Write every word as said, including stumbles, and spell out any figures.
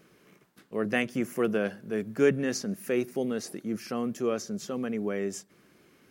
Lord, thank you for the, the goodness and faithfulness that you've shown to us in so many ways.